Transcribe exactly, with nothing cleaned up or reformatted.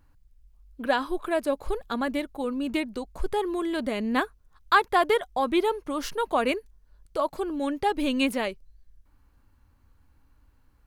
গ্রাহকরা যখন আমাদের কর্মীদের দক্ষতার মূল্য দেন না আর তাদের অবিরাম প্রশ্ন করেন, তখন মনটা ভেঙে যায়।